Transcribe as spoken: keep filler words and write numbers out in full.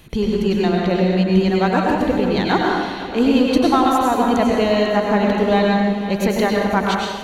තීරු තීරණවට ලැබෙමින් තියෙන වගක් අපිට පෙනියනවා. එහි උචිත අවස්ථාව විදිහට අපිට දක්වන්නට පුළුවන් එක්සත් ජාතික පක්ෂ